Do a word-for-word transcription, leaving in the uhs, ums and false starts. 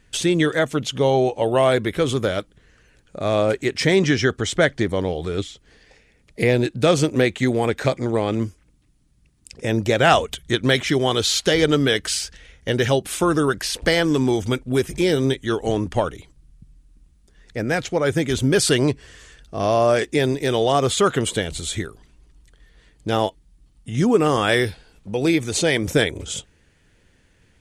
seen your efforts go awry because of that. Uh, it changes your perspective on all this, and it doesn't make you want to cut and run and get out. It makes you want to stay in the mix and to help further expand the movement within your own party. And that's what I think is missing uh, in, in a lot of circumstances here. Now, you and I believe the same things.